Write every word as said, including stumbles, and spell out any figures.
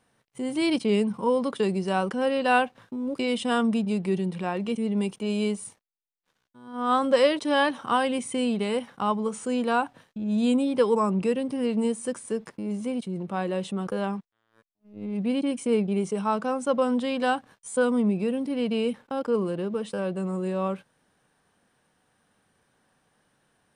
Sizler için oldukça güzel kareler, muhteşem video görüntüler getirmekteyiz. Hande Erçel ailesiyle, ablasıyla, yeğeniyle olan görüntülerini sık sık sizler için paylaşmakta. Biricik sevgilisi Hakan Sabancı'yla samimi görüntüleri akılları başlardan alıyor.